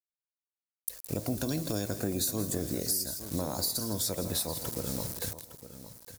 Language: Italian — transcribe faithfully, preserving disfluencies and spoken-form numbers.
L'appuntamento era per il sorgere di essa, ma l'astro non sarebbe sorto quella notte.